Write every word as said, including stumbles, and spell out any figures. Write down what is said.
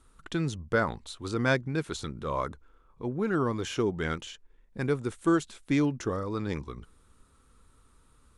Acton's Bounce was a magnificent dog, a winner on the show bench, and of the first field trial in England.